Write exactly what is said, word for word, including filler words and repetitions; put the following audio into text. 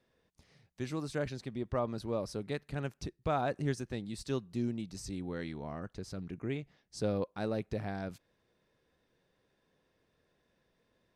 Visual distractions can be a problem as well. So get kind of, t- but here's the thing. You still do need to see where you are to some degree. So I like to have